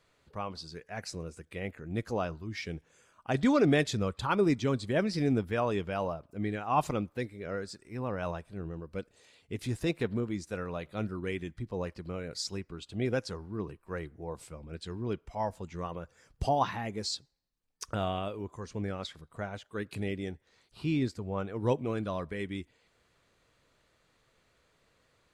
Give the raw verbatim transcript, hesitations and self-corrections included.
promises excellent as the ganker, Nikolai Lushin. I do want to mention, though, Tommy Lee Jones, if you haven't seen In the Valley of Ella, I mean, often I'm thinking, or is it Ella or Ella? I can't remember. But if you think of movies that are like underrated, people like to know sleepers. To me, that's a really great war film, and it's a really powerful drama. Paul Haggis, uh, who, of course, won the Oscar for Crash, great Canadian. He is the one who wrote Million Dollar Baby.